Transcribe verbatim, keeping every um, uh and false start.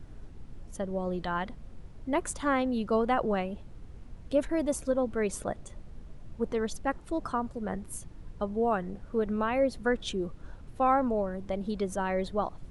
said Wally Dodd. "Next time you go that way, give her this little bracelet, with the respectful compliments of one who admires virtue far more than he desires wealth."